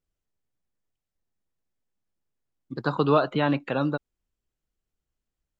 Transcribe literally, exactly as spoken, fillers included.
بتاخد وقت يعني الكلام ده؟